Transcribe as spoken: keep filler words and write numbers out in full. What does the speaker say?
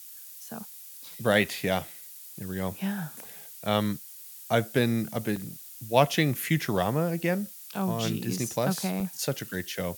So. Right. Yeah. There we go. Yeah. Um, I've been I've been watching Futurama again oh, on geez. Disney Plus. Okay. It's such a great show.